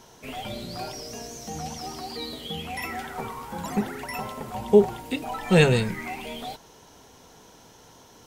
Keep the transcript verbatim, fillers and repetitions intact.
어? 에? 아니 아니